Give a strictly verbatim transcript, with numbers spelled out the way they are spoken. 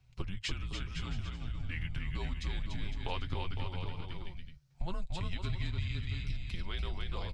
పరీక్ష results negative గా వచ్చేది బాధగా ఉంది. మనం చేయగలిగేది ఇంకేమైనా